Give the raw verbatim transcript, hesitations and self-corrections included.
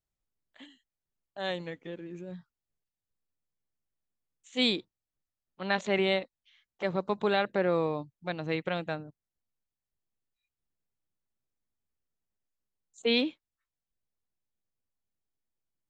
Ay, no, qué risa. Sí, una serie que fue popular, pero bueno, seguí preguntando. Sí,